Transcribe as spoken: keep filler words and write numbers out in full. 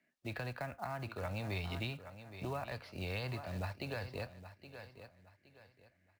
dikalikan A dikurangi B. Jadi dua X Y ditambah tiga Z